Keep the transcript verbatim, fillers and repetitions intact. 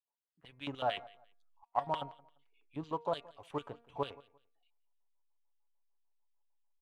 They'd be like, Armand, you look like a freaking twig.